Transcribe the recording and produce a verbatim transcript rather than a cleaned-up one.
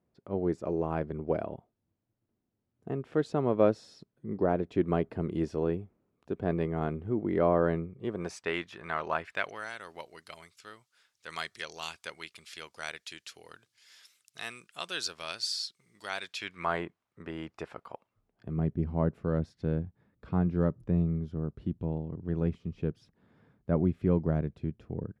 always alive and well. And for some of us, gratitude might come easily, depending on who we are and even the stage in our life that we're at or what we're going through. There might be a lot that we can feel gratitude toward. And others of us, gratitude might be difficult. It might be hard for us to conjure up things or people or relationships that we feel gratitude toward.